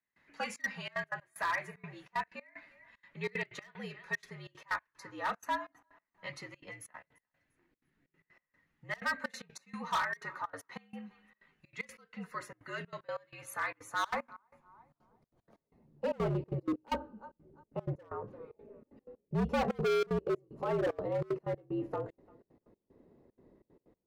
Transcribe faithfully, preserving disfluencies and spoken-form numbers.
Place your hands on the sides of your kneecap here, and you're going to gently push the kneecap to the outside and to the inside. Never pushing too hard to cause pain. You're just looking for some good mobility side to side. And you can do up and down. Kneecap mobility is vital in any kind of knee function.